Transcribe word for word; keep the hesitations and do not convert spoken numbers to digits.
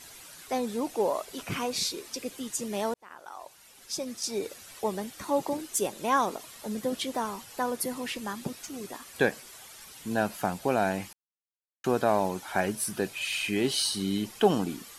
但如果一开始这个地基没有打牢，甚至我们偷工减料了，我们都知道到了最后是瞒不住的。对，那反过来说到孩子的学习动力，